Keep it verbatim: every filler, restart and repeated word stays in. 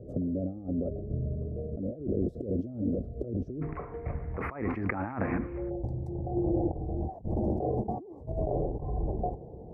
from then on, but I mean, everybody was scared of Johnny, but to tell you the truth, the fight had just got out of him.